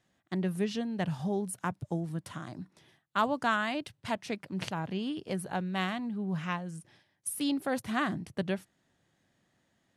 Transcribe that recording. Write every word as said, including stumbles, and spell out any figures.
and a vision that holds up over time. Our guide, Patrick Mhlari, is a man who has seen firsthand the difference